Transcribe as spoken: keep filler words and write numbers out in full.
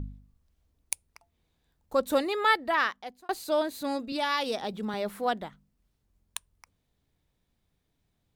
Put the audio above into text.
Kotonima da eto so nson bia ye adwumayefo da.